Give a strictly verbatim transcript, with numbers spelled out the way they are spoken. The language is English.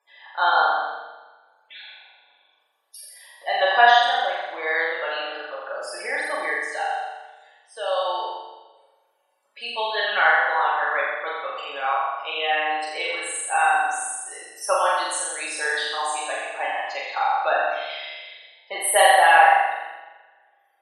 Um, and the question of like where the money for the book goes. So here's the weird stuff. So people did an article on her right before the book came out, and it was um, someone did some research, and I'll see if I can find that TikTok, but it said that